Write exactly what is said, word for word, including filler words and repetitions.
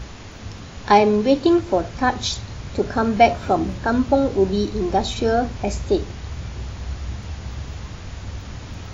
I'm waiting for Taj to come back from Kampong Ubi Industrial Estate.